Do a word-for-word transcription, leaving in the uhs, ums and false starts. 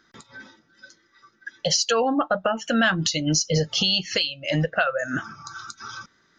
A storm above the mountains is a key theme in the poem.